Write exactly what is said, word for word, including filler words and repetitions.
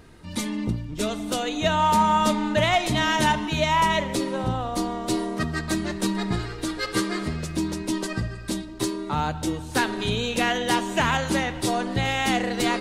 Yo soy hombre y nada pierdo. A tus amigas las has de poner de aquí.